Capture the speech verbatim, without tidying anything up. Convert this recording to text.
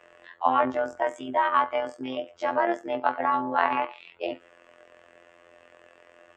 और जो उसका सीधा हाथ है उसमें एक चबर उसने पकड़ा हुआ है। एक